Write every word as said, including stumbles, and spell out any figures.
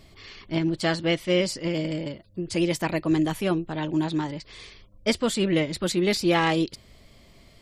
eh, muchas veces eh, seguir esta recomendación para algunas madres. Es posible, es posible si hay...